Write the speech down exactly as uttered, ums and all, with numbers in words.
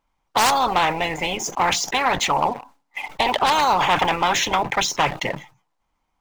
All my movies are spiritual, and all have an emotional perspective.